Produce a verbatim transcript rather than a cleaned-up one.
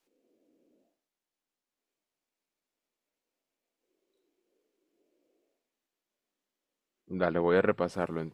Dale, voy a repasarlo.